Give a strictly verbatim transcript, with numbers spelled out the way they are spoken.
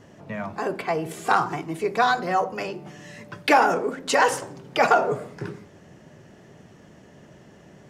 Now. Okay, fine. If you can't help me, go. Just go.